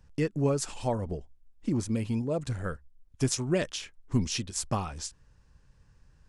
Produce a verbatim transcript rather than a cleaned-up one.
It was horrible. He was making love to her, this wretch whom she despised.